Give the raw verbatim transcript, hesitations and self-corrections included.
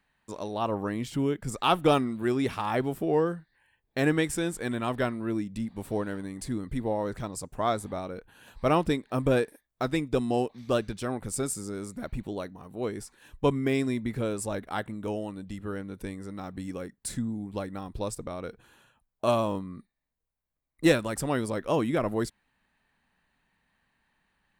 a lot of range to it because I've gotten really high before and it makes sense, and then I've gotten really deep before and everything too, and people are always kind of surprised about it. But I don't think, um, but I think the mo like the general consensus is that people like my voice, but mainly because like I can go on the deeper end of things and not be like too like nonplussed about it. Um, yeah, like somebody was like, "Oh, you got a voice."